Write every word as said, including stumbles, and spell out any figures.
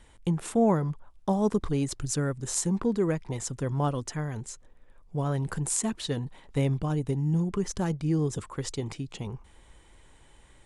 In form, all the plays preserve the simple directness of their model Terence, while in conception they embody the noblest ideals of Christian teaching.